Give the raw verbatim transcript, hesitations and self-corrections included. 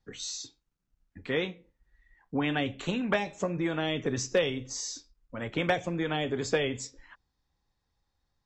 Okay? When I came back from the United States, when I came back from the United States,